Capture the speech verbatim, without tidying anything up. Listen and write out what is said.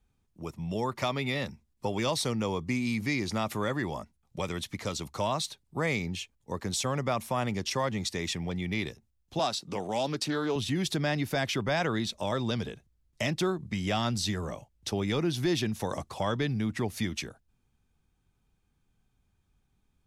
with more coming in. But we also know a B E V is not for everyone, whether it's because of cost, range, or concern about finding a charging station when you need it. Plus, the raw materials used to manufacture batteries are limited. Enter Beyond Zero, Toyota's vision for a carbon-neutral future.